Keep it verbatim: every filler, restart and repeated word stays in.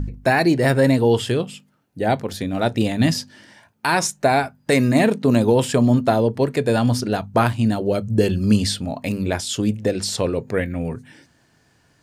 ideas de negocios, ya por si no la tienes, hasta tener tu negocio montado, porque te damos la página web del mismo en la suite del Solopreneur.